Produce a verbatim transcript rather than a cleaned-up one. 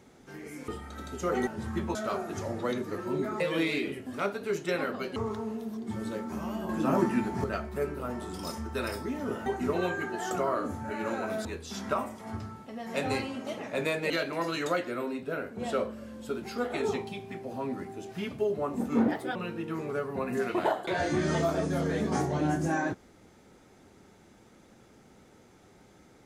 It's already, people stuff, it's all right if they're hungry. They leave. Not that there's dinner, but I was like, oh, because I would do the put out ten times as much. But then I realized, you don't want people starved, but you don't want them to get stuffed. And then they and don't they, eat dinner. And then, they, yeah, normally you're right, they don't eat dinner. Yeah. So, so the trick is to keep people hungry, because people want food. That's what I'm going to be doing with everyone here tonight.